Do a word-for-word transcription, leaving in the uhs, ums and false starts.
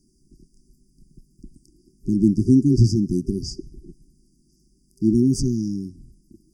del veinticinco al sesenta y tres. Y vamos a